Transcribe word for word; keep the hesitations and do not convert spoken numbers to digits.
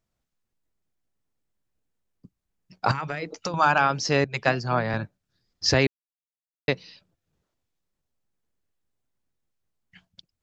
हाँ भाई, तो तुम आराम से निकल जाओ यार। सही है।